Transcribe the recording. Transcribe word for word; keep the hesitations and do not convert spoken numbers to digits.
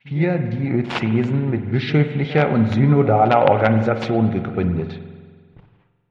vier Diözesen mit bischöflicher und synodaler Organisation gegründet.